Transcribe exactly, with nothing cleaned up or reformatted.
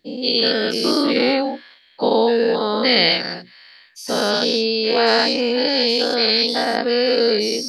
Isso como é só e